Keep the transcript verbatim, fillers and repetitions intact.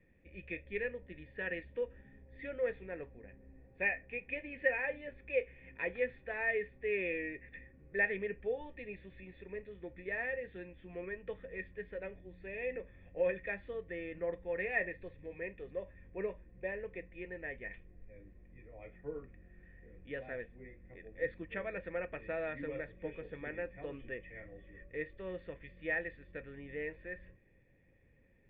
y que quieran utilizar esto, ¿sí o no es una locura? O sea, ¿qué, qué dicen? Ay, es que ahí está este Vladimir Putin y sus instrumentos nucleares, o en su momento este Saddam Hussein, o, o el caso de Norcorea en estos momentos, ¿no? Bueno, vean lo que tienen allá. Ya sabes, escuchaba la semana pasada, hace unas pocas semanas, donde estos oficiales estadounidenses